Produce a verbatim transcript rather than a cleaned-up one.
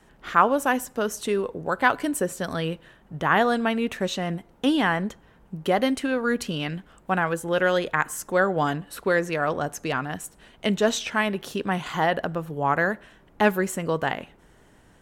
How was I supposed to work out consistently, dial in my nutrition, and get into a routine when I was literally at square one, square zero, let's be honest, and just trying to keep my head above water every single day?